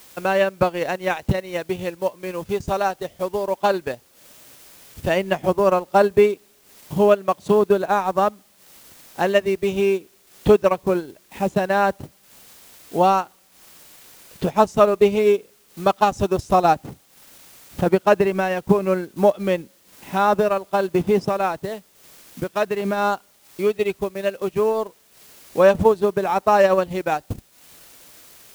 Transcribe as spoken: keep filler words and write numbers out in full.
ما ينبغي أن يعتني به المؤمن في صلاته حضور قلبه، فإن حضور القلب هو المقصود الأعظم الذي به تدرك الحسنات وتحصل به مقاصد الصلاة. فبقدر ما يكون المؤمن حاضر القلب في صلاته بقدر ما يدرك من الأجور ويفوز بالعطايا والهبات.